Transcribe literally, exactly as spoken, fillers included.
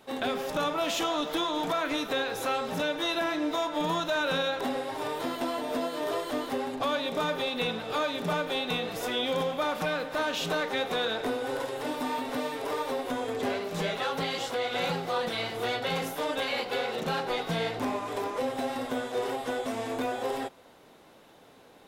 افتابرشو تو بغیت سبز بیرنگ و بودره آی ببینین آی ببینین سیو بفر تشتکته چلچلانش دلت کنه زمستونه دل ببته